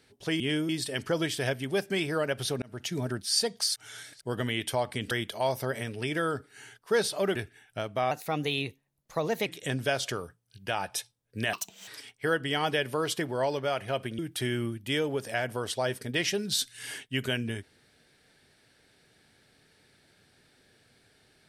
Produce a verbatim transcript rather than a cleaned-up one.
Pleased and privileged to have you with me here on episode number two hundred six. We're going to be talking to great author and leader Chris Oded about from the prolific investor dot net. Here at Beyond Adversity, we're all about helping you to deal with adverse life conditions. You can